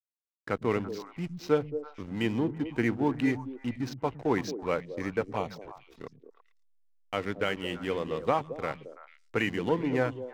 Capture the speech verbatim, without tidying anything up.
которым спится в минуты тревоги и беспокойства перед опасностью. Ожидание дела на завтра привело меня